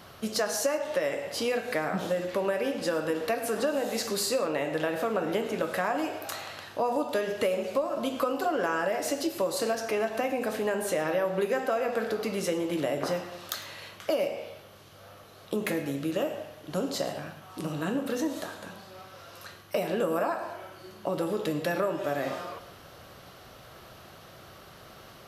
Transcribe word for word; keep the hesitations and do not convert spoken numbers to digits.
diciassette circa del pomeriggio del terzo giorno di discussione della riforma degli enti locali ho avuto il tempo di controllare se ci fosse la scheda tecnico-finanziaria obbligatoria per tutti i disegni di legge e, incredibile, non c'era, non l'hanno presentata. E allora ho dovuto interrompere